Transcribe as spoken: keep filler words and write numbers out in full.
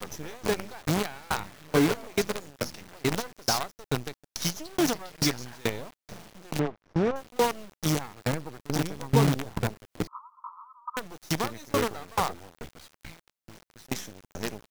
줄여야 되는 거 아니냐 뭐 이런 얘기들은 옛날부터 나왔었는데 기준을 정하는 게 문제예요. 뭐 구억 원 이하, 육억 원 이하. 뭐 지방에서는 아마